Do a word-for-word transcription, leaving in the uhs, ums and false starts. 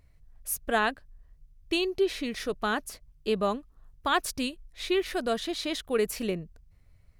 স্প্রাগ তিনটি শীর্ষ পাঁচ এবং পাঁচটি শীর্ষ দশে শেষ করেছিলেন।